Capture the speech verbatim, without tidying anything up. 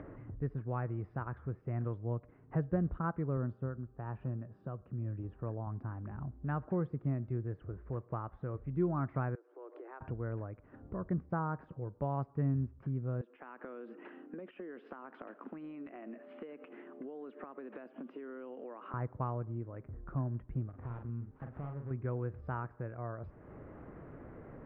This is why the socks with sandals look has been popular in certain fashion sub-communities for a long time now. Now, of course, you can't do this with flip-flops, so if you do want to try this look, you have to wear like Birkenstocks or Bostons, Tevas, Chacos. Make sure your socks are clean and thick. Wool is probably the best material, or a high quality like combed Pima cotton. I'd probably go with socks that are a